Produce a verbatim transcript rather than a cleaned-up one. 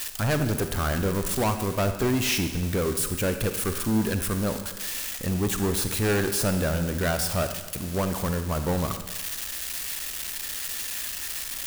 I happened at the time to have a flock of about thirty sheep and goats, which I kept for food and for milk, and which were secured at sundown in the grass hut at one corner of my boma.